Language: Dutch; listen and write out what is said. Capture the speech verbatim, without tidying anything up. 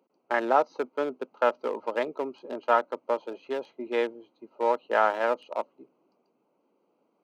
Mijn laatste punt betreft de overeenkomst inzake passagiersgegevens die vorig jaar herfst afliep.